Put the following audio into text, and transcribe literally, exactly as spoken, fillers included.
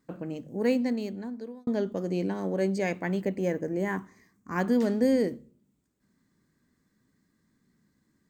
நீர். உறைந்த நீர்னால் துருவங்கள் பகுதியெல்லாம் உறைஞ்சி பனிக்கட்டியாக இருக்குது இல்லையா, அது வந்து